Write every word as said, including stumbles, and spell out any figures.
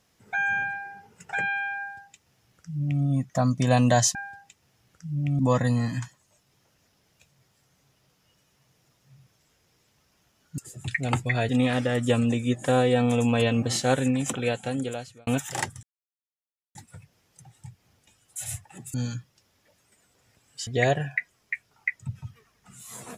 Ini tampilan dashboardnya. Lampu H D ini ada jam digital yang lumayan besar, ini kelihatan jelas banget. Hmm. Sejar.